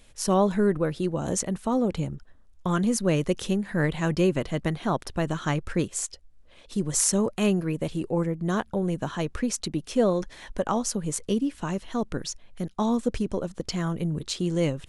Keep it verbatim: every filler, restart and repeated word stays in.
Saul heard where he was and followed him. On his way the king heard how David had been helped by the high priest. He was so angry that he ordered not only the high priest to be killed, but also his eighty-five helpers and all the people of the town in which he lived.